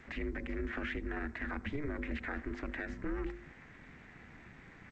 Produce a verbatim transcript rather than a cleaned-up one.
den Beginn verschiedener Therapiemöglichkeiten zu testen.